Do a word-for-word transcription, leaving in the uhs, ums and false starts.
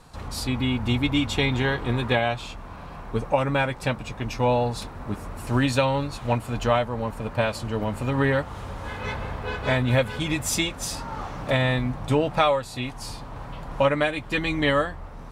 C D D V D changer in the dash with automatic temperature controls with three zones, one for the driver, one for the passenger, one for the rear. And you have heated seats and dual power seats, automatic dimming mirror,